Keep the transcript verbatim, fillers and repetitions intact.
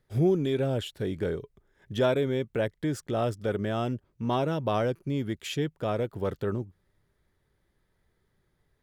હું નિરાશ થઈ ગયો જ્યારે મેં પ્રેક્ટિસ ક્લાસ દરમિયાન મારા બાળકની વિક્ષેપકારક વર્તણૂક